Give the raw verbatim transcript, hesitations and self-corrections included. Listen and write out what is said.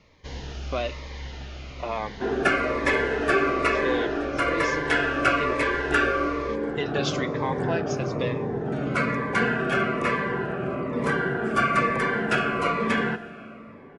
but um, the prison industry complex has been